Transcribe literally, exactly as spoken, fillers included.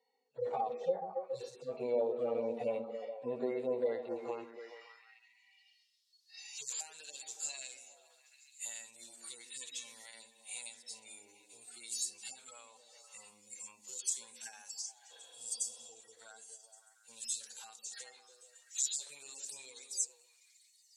The posture is just looking overwhelming pain and breathing very deeply. You find it as you play, and you create tension in your hands, and you increase in tempo, and you can blistering fast, and you can hold your breath, and you just concentrate. Just looking to lift new weights.